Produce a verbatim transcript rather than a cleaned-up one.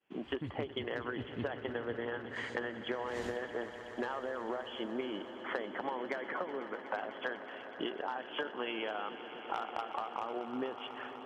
just taking every second of it in and enjoying it. And now they're rushing me, saying, come on, we got to go a little bit faster. I certainly, um, I, I, I will miss